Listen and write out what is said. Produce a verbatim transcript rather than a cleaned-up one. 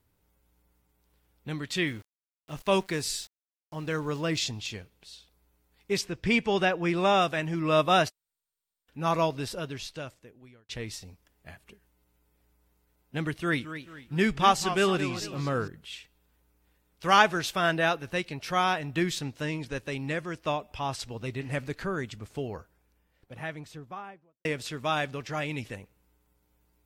Number two, a focus on their relationships. It's the people that we love and who love us, not all this other stuff that we are chasing after. Number three, three. new possibilities, possibilities emerge. Thrivers find out that they can try and do some things that they never thought possible. They didn't have the courage before. But having survived what they have survived, they'll try anything.